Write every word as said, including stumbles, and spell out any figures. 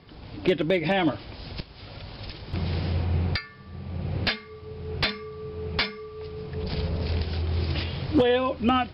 Get the big hammer. Well, not